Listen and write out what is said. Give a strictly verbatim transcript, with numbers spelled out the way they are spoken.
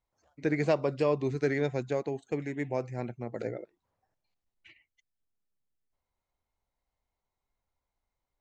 तरीके से आप बच जाओ, दूसरे तरीके में फंस जाओ, तो उसके लिए भी बहुत ध्यान रखना पड़ेगा भाई।